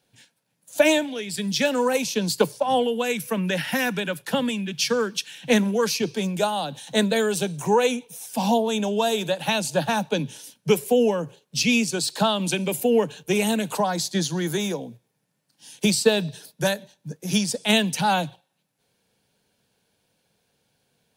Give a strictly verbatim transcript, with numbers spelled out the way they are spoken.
families and generations to fall away from the habit of coming to church and worshiping God. And there is a great falling away that has to happen before Jesus comes and before the Antichrist is revealed. He said that he's anti